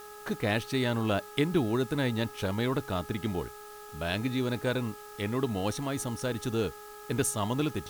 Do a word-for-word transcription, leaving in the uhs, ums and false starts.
Check cash ചെയ്യാനുള്ള എന്റെ ഊഴത്തിനായി ഞാൻ ക്ഷമയോടെ കാത്തിരിക്കുമ്പോൾ ബാങ്ക് ജീവനക്കാരൻ എന്നോട് മോശമായി സംസാരിച്ചത് എന്റെ സമനില തെറ്റിച്ചു.